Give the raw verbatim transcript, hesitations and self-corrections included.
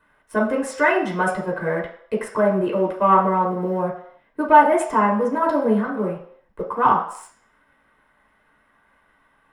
"Something strange must have occurred," exclaimed the old farmer on the moor, who by this time was not only hungry, but cross.